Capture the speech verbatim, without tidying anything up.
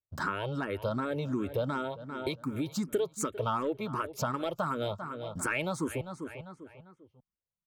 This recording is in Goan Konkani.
धान लायतना आनी लुयतना एक विचित्र चकनाळवपी भातसाण मारता हांगा, जायना सोंसूंक.